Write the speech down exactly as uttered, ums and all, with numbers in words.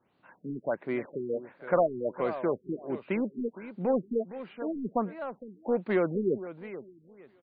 nekakvih krajeva koje su u tipu buše. Ja sam kupio dvije